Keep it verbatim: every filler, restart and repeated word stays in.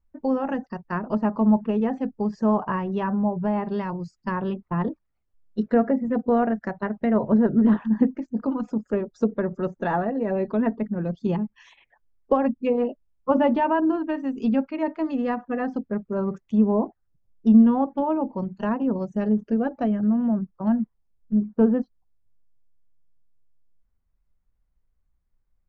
pudo rescatar, o sea, como que ella se puso ahí a moverle, a buscarle y tal, y creo que sí se pudo rescatar, pero, o sea, la verdad es que estoy como súper, súper frustrada el día de hoy con la tecnología, porque, o sea, ya van dos veces y yo quería que mi día fuera súper productivo y no todo lo contrario, o sea, le estoy batallando un montón. Entonces,